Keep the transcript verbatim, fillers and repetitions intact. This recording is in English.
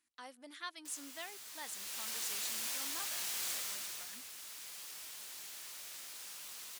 "I've been having some very pleasant conversation with your mother," said Wishbone.